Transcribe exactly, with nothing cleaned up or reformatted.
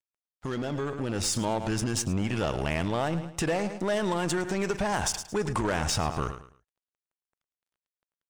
Remember when a small business needed a landline? Today, landlines are a thing of the past with Grasshopper.